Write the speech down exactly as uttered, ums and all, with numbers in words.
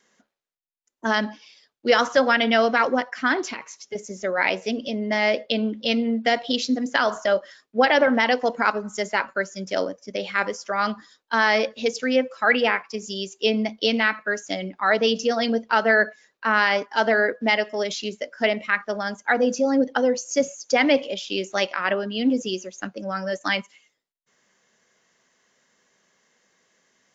Um, we also want to know about what context this is arising in the in in the patient themselves. So what other medical problems does that person deal with? Do they have a strong uh, history of cardiac disease in in that person? Are they dealing with other uh, other medical issues that could impact the lungs? Are they dealing with other systemic issues like autoimmune disease or something along those lines?